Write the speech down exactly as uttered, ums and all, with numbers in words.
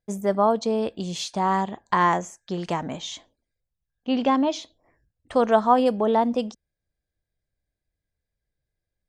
ازدواج ایشتر از گیلگمش. گیلگمش طره‌های بلند